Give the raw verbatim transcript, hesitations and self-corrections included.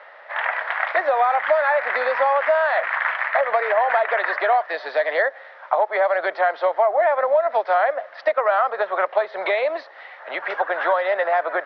This is a lot of fun. I have to do this all the time. Everybody at home, I got to just get off this a second here. I hope you're having a good time so far. We're having a wonderful time. Stick around because we're going to play some games, and you people can join in and have a good